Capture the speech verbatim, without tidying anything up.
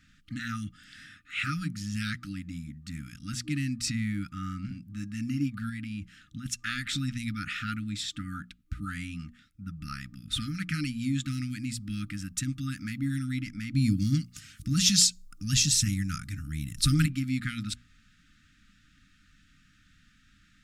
Now, how exactly do you do it? Let's get into um, the, the nitty-gritty. Let's actually think about how do we start praying the Bible. So I'm going to kind of use Donna Whitney's book as a template. Maybe you're going to read it, maybe you won't. But let's just let's just say you're not going to read it. So I'm going to give you kind of this